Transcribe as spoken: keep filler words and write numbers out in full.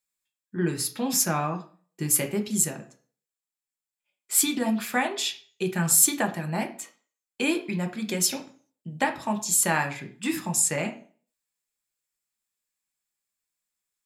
le sponsor de cet épisode. Seedlang French est un site internet et une application d'apprentissage du français